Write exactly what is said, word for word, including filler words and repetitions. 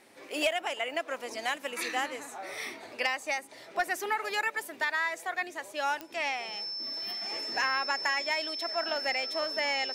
Y eres bailarina profesional, felicidades. Gracias. Pues es un orgullo representar a esta organización que uh, batalla y lucha por los derechos de los